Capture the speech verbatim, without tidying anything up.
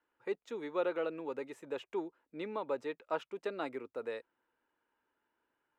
ಹೆಚ್ಚು ವಿವರಗಳನ್ನು ಒದಗಿಸಿದಷ್ಟೂ ನಿಮ್ಮ ಬಜೆಟ್ ಅಷ್ಟು ಚೆನ್ನಾಗಿರುತ್ತದೆ.